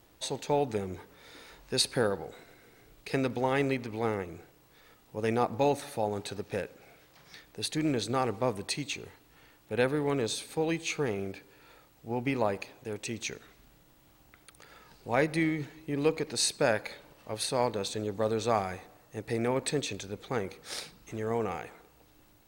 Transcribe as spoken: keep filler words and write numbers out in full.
also told them this parable. Can the blind lead the blind? Will they not both fall into the pit? The student is not above the teacher, but everyone is fully trained will be like their teacher. Why do you look at the speck of sawdust in your brother's eye and pay no attention to the plank in your own eye?